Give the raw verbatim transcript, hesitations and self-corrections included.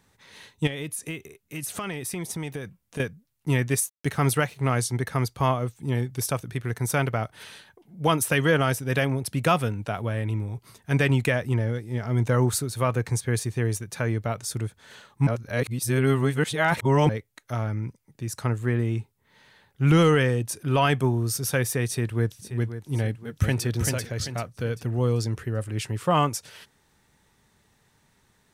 you know, it's it, it's funny. It seems to me that that you know this becomes recognised and becomes part of you know the stuff that people are concerned about once they realise that they don't want to be governed that way anymore. And then you get, you know, you know, I mean, there are all sorts of other conspiracy theories that tell you about the sort of um, these kind of really lurid libels associated with, with, with you know, with printed and circulated about the, the royals in pre-revolutionary France.